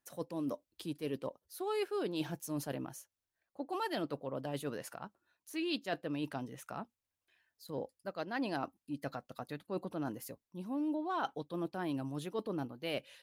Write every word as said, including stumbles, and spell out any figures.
ほとんど聞いてると。そういう風に発音されます。ここまでのところ大丈夫ですか？次行っちゃってもいい感じですか？そう。だから何が言いたかったかというとこういうことなんですよ。日本語は音の単位が文字ごとなので、